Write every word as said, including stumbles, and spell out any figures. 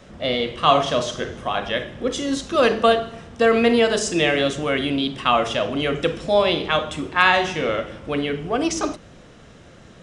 a PowerShell script project, which is good, but there are many other scenarios where you need PowerShell. When you're deploying out to Azure, when you're running something